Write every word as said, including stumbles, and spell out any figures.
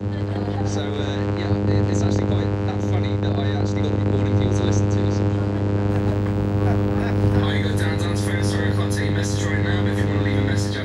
So uh, yeah, it's actually quite that funny that I actually got the recording for you to listen to. So. Oh, you got Dan's answer phone. Sorry, I can't take your message right now, but if you want to leave a message.